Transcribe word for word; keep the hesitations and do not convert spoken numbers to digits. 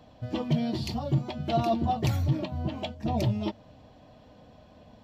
તમે સંતા મગન